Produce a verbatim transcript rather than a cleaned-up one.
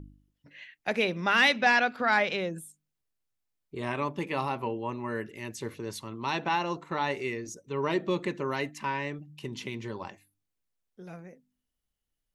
Okay, my battle cry is. Yeah, I don't think I'll have a one-word answer for this one. My battle cry is the right book at the right time can change your life. Love it.